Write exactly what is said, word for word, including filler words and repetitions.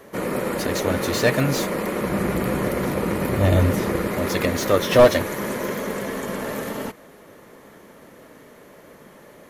Takes one or two seconds, and once again starts charging.